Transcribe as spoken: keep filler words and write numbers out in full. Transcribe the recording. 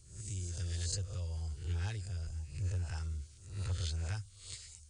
i també en el sector primari que intentem representar.